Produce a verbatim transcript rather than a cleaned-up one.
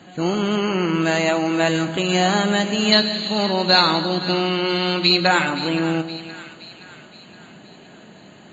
ثم يوم القيامة يكفر بعضكم ببعض